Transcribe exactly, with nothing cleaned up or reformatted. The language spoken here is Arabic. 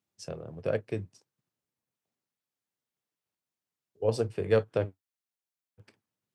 سنة، متأكد؟ واثق في إجابتك؟